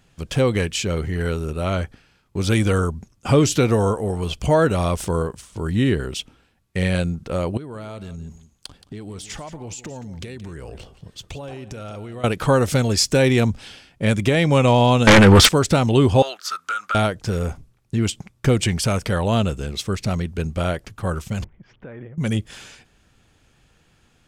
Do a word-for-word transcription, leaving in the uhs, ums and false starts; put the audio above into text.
a tailgate show here that I was either hosted or, or was part of for, for years. And uh, we were out in, it was Tropical Storm Gabriel. It was played, uh, we were out at Carter Finley Stadium, and the game went on, and it was the first time Lou Holtz had been back to, he was coaching South Carolina then. It was the first time he'd been back to Carter Finley Stadium. And he,